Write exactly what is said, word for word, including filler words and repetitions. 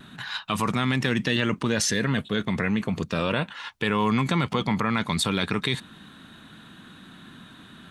Afortunadamente ahorita ya lo pude hacer, me pude comprar mi computadora, pero nunca me pude comprar una consola. Creo que